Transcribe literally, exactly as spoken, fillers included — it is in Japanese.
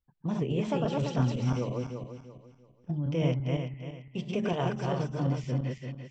まず家探しをしたんですよ。なので、行ってからそうだったんです。